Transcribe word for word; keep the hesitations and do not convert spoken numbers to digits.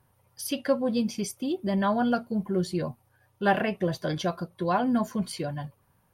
Sí que vull insistir de nou en la conclusió: les regles del joc actual no funcionen.